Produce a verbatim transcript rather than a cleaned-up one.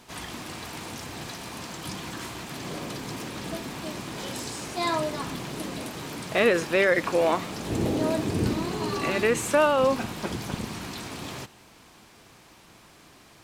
It is very cool. It is so.